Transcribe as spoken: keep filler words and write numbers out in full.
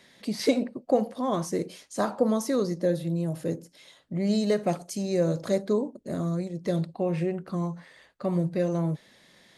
qui qui comprend. C'est ça a commencé aux États-Unis, en fait. Lui, il est parti, heu, très tôt, heu, il était encore jeune quand quand mon père l'a